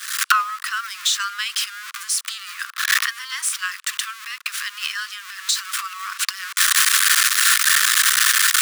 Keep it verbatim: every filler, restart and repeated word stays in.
Our coming shall make him the speedier, and the less like to turn back if any alien vengeance follow after him.